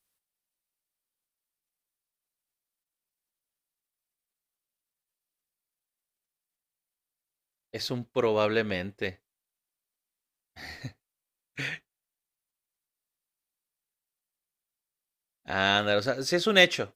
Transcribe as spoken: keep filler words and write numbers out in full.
Es un probablemente. Ándale, o sea, sí es un hecho.